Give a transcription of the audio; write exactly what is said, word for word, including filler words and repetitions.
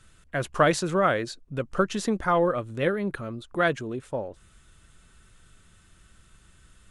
As prices rise, the purchasing power of their incomes gradually falls.